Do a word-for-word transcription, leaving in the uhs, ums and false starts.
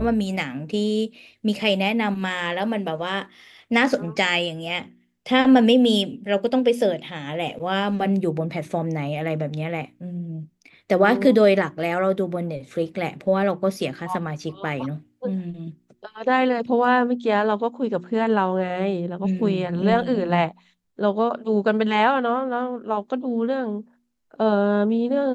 มันมีหนังที่มีใครแนะนำมาแล้วมันแบบว่าน่าสนใจอย่างเงี้ยถ้ามันไม่มีเราก็ต้องไปเสิร์ชหาแหละว่ามันอยู่บนแพลตฟอร์มไหนอะไรแบบเนี้ยแหละอืมแต่อืว่าคือโดยมหลักแล้วเราดูบน Netflix แหละเพราะว่าเราก็เสียค่าสมาชิกไปเนาะอืมเออได้เลยเพราะว่าเมื่อกี้เราก็คุยกับเพื่อนเราไงเราก็อืมคุยกันเรื่ออืมอืมงอื่นแหละเราก็ดูกันไปแล้วอะเนาะแล้วเราก็ดูเรื่องเอ่อมีเรื่อง